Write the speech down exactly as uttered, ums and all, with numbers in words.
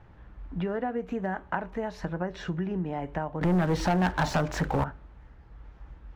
Joera beti da artea zerbait sublimea eta gorena bezala azaltzekoa.